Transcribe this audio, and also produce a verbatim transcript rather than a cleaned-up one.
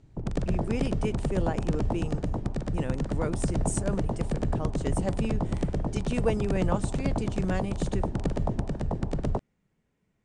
You really did feel like you were being, you know, engrossed in so many different cultures. Have you, did you, when you were in Austria, did you manage to